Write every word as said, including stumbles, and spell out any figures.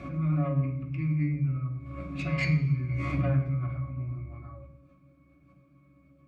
그러나 beginning the second is back to the